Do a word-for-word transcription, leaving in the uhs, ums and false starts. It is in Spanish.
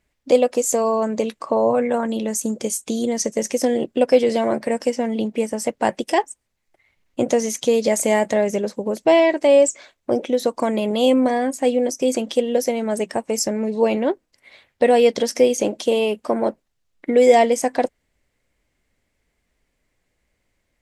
de lo que son del colon y los intestinos, entonces que son lo que ellos llaman, creo que son limpiezas hepáticas. Entonces, que ya sea a través de los jugos verdes o incluso con enemas. Hay unos que dicen que los enemas de café son muy buenos, pero hay otros que dicen que como lo ideal es sacar